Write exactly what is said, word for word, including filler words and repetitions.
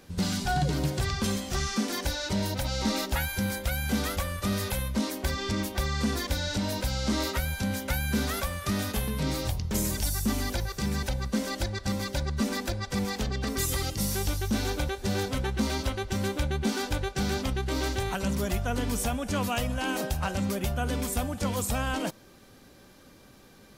A las güeritas les gusta mucho bailar, a las güeritas les gusta mucho gozar.